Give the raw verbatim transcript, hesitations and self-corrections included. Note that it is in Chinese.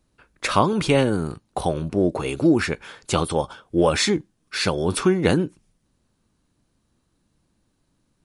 长篇恐怖鬼故事叫做《我是守村人》。